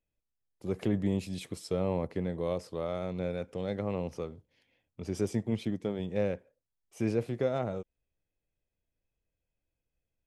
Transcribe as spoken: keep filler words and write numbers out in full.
Todo aquele ambiente de discussão, aquele negócio lá, né, não é tão legal não, sabe? Não sei se é assim contigo também. É, você já fica, ah,